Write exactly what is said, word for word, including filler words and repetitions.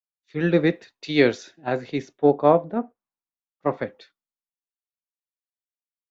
filled with tears as he spoke of the prophet.